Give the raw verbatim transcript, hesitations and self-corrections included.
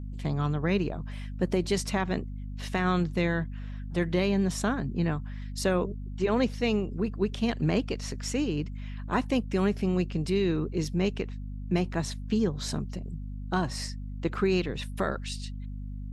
thing on the radio, but they just haven't found their their day in the sun, you know. So the only thing we we can't make it succeed. I think the only thing we can do is make it make us feel something, us, the creators first.